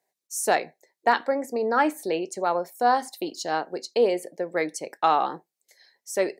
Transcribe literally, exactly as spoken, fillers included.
So that brings me nicely to our first feature, which is the rhotic R. So